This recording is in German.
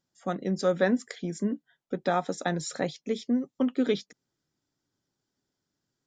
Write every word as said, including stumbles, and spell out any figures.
von Insolvenzkrisen bedarf es eines rechtlichen und gerichtlichen